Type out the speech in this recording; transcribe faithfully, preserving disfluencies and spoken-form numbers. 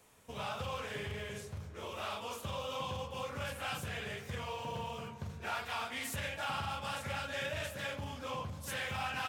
Jugadores, lo damos todo por nuestra selección. La camiseta más grande de este mundo se gana